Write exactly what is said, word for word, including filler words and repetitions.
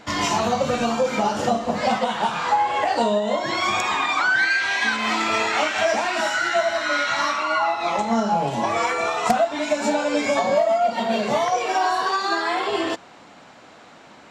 Tama ko ba ng bata pa? Hello? Ako nga. Sana binigyan sila ng mikropo.